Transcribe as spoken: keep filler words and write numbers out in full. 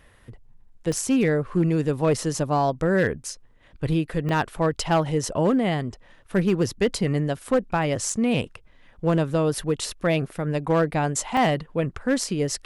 the seer who knew the voices of all birds. But he could not foretell his own end, for he was bitten in the foot by a snake, one of those which sprang from the Gorgon's head when Perseus